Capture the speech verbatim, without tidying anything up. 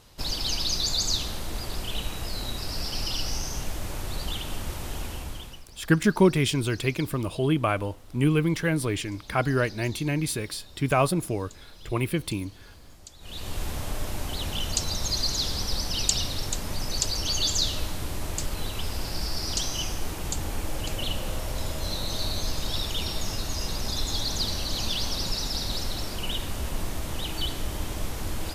Scripture quotations are taken from the Holy Bible, New Living Translation, copyright nineteen ninety-six, two thousand four, twenty fifteen.